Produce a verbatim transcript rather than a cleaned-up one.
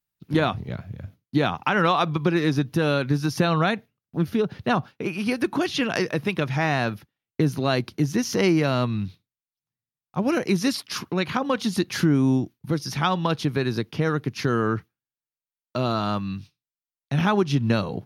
Yeah. Yeah. Yeah. Yeah. I don't know. But is it, uh, does it sound right? We feel now the question I, I think I've have is like, is this a, um, I wonder, is this tr- like, how much is it true versus how much of it is a caricature? Um, and how would you know?